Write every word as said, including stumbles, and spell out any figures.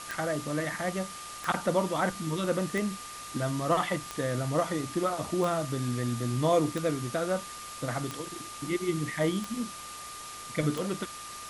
اتحرقت ولا اي حاجه. حتى برضو عارف الموضوع ده بان فين؟ لما راحت لما راحوا يقتلوا اخوها بال... بال... بالنار وكده بالبتاع ده، راح بتقول له جيبي من حقيقي، كانت بتقول له